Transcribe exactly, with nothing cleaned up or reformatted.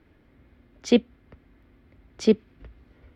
chip chip